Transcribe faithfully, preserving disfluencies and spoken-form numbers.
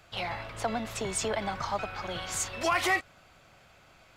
Here, someone sees you and they'll call the police. Why can't